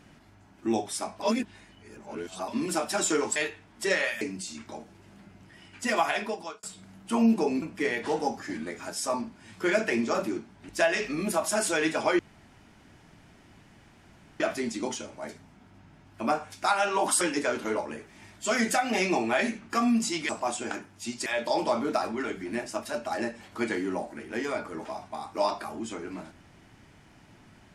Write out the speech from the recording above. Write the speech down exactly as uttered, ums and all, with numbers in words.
六十，我見我哋五十七歲六四，即係政治局，即係話喺嗰個中共嘅嗰個權力核心，佢而家定咗一條，就係、是、你五十七歲你就可以入政治局常委，係咪？但係六歲你就要退落嚟。所以曾慶紅喺今次嘅十八歲係指誒黨代表大會裏邊咧，十七大咧佢就要落嚟啦，因為佢六啊八、六啊九歲啦嘛。